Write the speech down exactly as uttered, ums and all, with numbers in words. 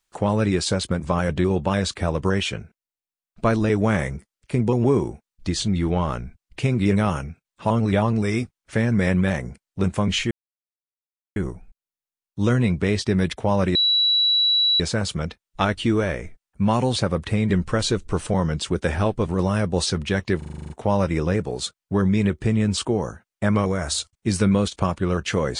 Quality Assessment via Dual Bias Calibration. By Lei Wang, Qingbo Wu, Disen Yuan, Qingying An, Hongliang Li, Fanman Meng, Linfeng Xu. Learning-Based Image Quality Assessment, I Q A. Models have obtained impressive performance with the help of reliable subjective quality labels, where mean opinion score, M O S, is the most popular choice.